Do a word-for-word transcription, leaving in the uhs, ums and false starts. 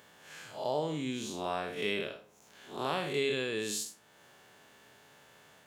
I'll use Live A D A. Live A D A is